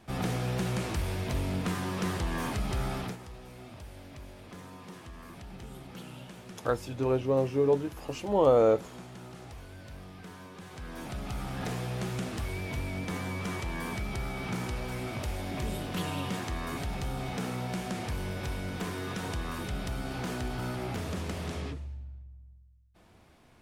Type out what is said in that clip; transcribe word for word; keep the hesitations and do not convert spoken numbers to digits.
Ah, si je devrais jouer à un jeu aujourd'hui, franchement... Euh...